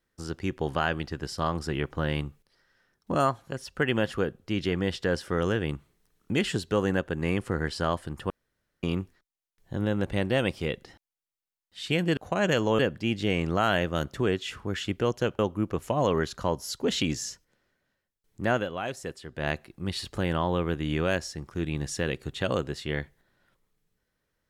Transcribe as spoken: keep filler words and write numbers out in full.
of people vibing to the songs that you're playing. Well, that's pretty much what D J Mish does for a living. Mish was building up a name for herself in twenty eighteen, and then the pandemic hit. She ended quite a load up DJing live on Twitch, where she built up a group of followers called Squishies. Now that live sets are back, Mish is playing all over the U S, including a set at Coachella this year.